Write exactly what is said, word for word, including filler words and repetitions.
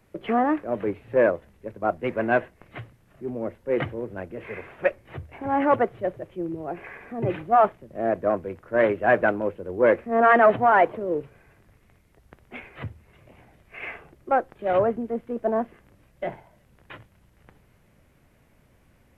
China? Don't be silly. Just about deep enough. A few more spadefuls, and I guess it'll fit. Well, I hope it's just a few more. I'm exhausted. Yeah, don't be crazy. I've done most of the work. And I know why, too. Look, Joe, isn't this deep enough?